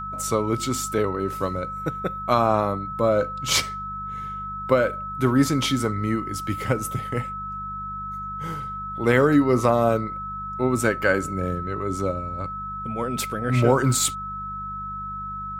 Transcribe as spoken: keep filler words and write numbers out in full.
so let's just stay away from it. um, but she, but the reason she's a mute is because they, Larry was on, what was that guy's name? It was uh, the Morton Springer Show. Morton Sp-